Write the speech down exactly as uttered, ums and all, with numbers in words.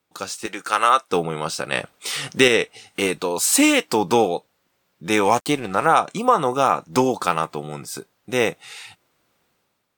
化してるかなと思いましたね。で、えっと、静と動で分けるなら、今のが動かなと思うんです。で、